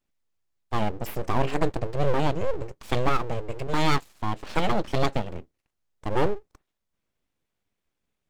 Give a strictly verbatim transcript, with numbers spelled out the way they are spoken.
طيب بس انت اول حاجه انت بتجيب الميه دي بتخليها، بتجيب ميه في حله وتخليها تغلي، تمام.